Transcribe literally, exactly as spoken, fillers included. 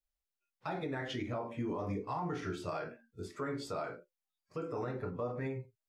I can actually help you on the embouchure side, the strength side. Click the link above me